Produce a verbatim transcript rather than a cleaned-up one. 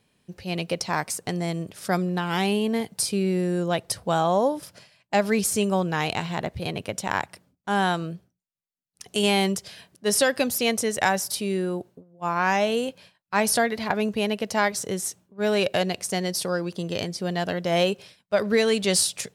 panic attacks. And then from nine to like twelve, every single night I had a panic attack. Um, and the circumstances as to why I started having panic attacks is really an extended story we can get into another day, but really just tr-